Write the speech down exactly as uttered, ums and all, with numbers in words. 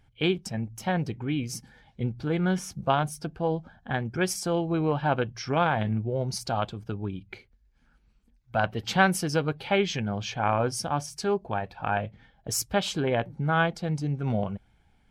eight and ten degrees. In Plymouth, Barnstaple and Bristol we will have a dry and warm start of the week. But the chances of occasional showers are still quite high, especially at night and in the morning.